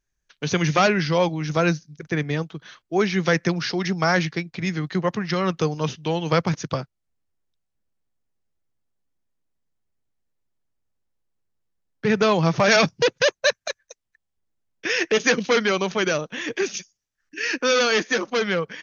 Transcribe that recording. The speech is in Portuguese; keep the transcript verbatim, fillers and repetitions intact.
Nós temos vários jogos, vários entretenimento. Hoje vai ter um show de mágica incrível que o próprio Jonathan, o nosso dono, vai participar. Perdão, Rafael. Esse erro foi meu, não foi dela. Esse... Não, não, esse erro foi meu.